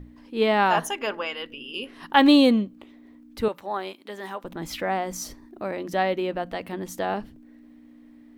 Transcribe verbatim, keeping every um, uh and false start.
Yeah. That's a good way to be. I mean, to a point. It doesn't help with my stress or anxiety about that kind of stuff.